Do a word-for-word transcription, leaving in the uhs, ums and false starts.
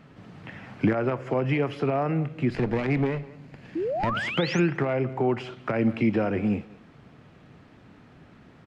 लिहाजा फौजी अफसरान की सरबराही में अब स्पेशल ट्रायल कोर्ट्स कायम की जा रही हैं।